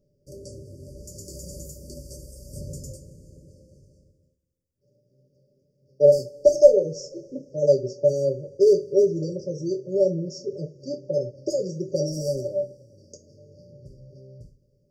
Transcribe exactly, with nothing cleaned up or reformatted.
Toda vez que fala Gustavo, eu, hoje iremos fazer um anúncio aqui para todos do canal.